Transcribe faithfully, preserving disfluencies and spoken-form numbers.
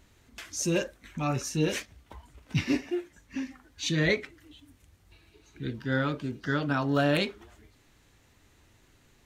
Sit, Molly, sit. Shake. Good girl, good girl. Now lay.